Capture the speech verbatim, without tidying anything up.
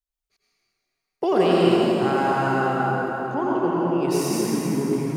Porém, ah, quando eu conheci o YouTube